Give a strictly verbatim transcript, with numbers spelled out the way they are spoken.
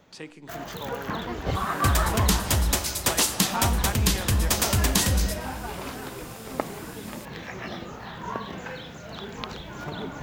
taking control. Like, how, how do you know the difference?